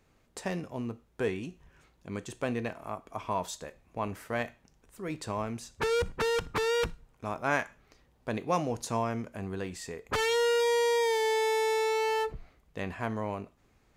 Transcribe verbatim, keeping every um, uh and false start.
ten on the B, and we're just bending it up a half step, one fret, three times, like that. Bend it one more time and release it. Then hammer on